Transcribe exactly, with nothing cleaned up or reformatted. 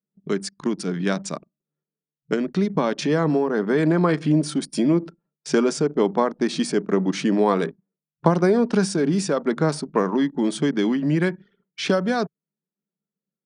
îți cruță viața. În clipa aceea, Monrevè, nemai fiind susținut, se lăsă pe o parte și se prăbuși moale. Pardaion tresări, se apleca asupra lui cu un soi de uimire și abia